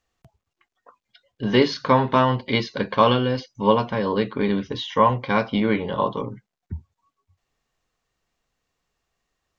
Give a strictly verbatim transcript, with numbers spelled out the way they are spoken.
This compound is a colorless, volatile liquid with a strong cat urine odor.